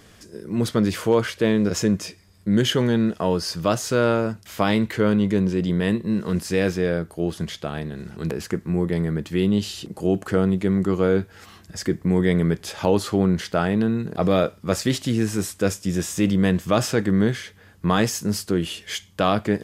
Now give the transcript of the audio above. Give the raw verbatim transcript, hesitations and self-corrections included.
muss man sich vorstellen, das sind Mischungen aus Wasser, feinkörnigen Sedimenten und sehr, sehr großen Steinen. Und es gibt Murgänge mit wenig grobkörnigem Geröll. Es gibt Murgänge mit haushohen Steinen. Aber was wichtig ist, ist, dass dieses Sediment-Wasser-Gemisch meistens durch starke